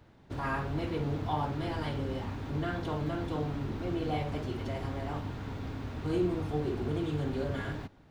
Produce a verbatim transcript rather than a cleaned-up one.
ตาไม่เป็นมุกออนไม่อะไรเลยอ่ะนั่งจมนั่งจมไม่มีแรงกระจิกกระใจทำอะไรแล้วเฮ้ยมึงโควิดกูไม่ได้มีเงินเยอะนะ